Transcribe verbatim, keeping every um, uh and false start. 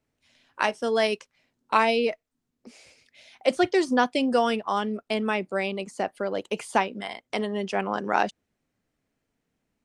I feel like I it's like there's nothing going on in my brain except for, like, excitement and an adrenaline rush.